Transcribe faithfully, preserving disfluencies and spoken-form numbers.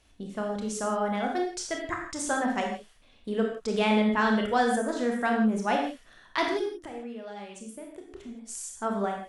He thought he saw an elephant that practised on a fife. He looked again and found it was a letter from his wife. At length I realised, he said, the bitterness of life.